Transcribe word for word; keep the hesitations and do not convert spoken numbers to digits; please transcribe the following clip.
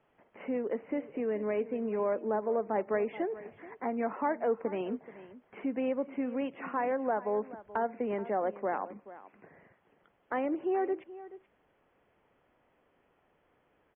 to assist you in raising your level of vibrations and your heart opening to be able to reach higher levels of the angelic realm. I am here to